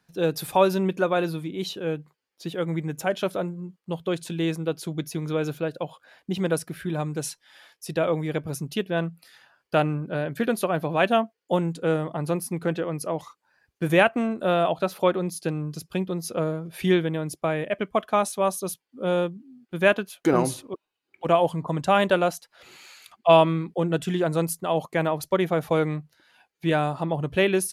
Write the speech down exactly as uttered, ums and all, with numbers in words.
äh, zu faul sind mittlerweile, so wie ich, äh, sich irgendwie eine Zeitschrift an, noch durchzulesen dazu, beziehungsweise vielleicht auch nicht mehr das Gefühl haben, dass sie da irgendwie repräsentiert werden, dann äh, empfehlt uns doch einfach weiter. Und äh, ansonsten könnt ihr uns auch bewerten. Äh, auch das freut uns, denn das bringt uns äh, viel, wenn ihr uns bei Apple Podcasts was das äh, bewertet. Genau. Uns, oder auch einen Kommentar hinterlasst. Um, und natürlich ansonsten auch gerne auf Spotify folgen. Wir haben auch eine Playlist,